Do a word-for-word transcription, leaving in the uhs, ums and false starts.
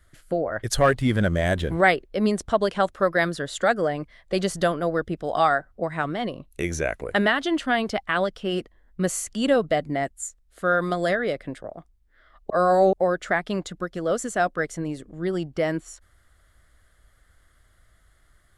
for. It's hard to even imagine. Right. It means public health programs are struggling. They just don't know where people are or how many. Exactly. Imagine trying to allocate mosquito bed nets for malaria control or, or tracking tuberculosis outbreaks in these really dense